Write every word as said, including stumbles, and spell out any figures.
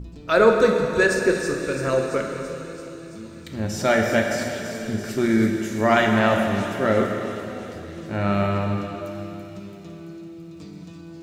I don't think the biscuits have been helping. Uh, side effects include dry mouth and throat. Um,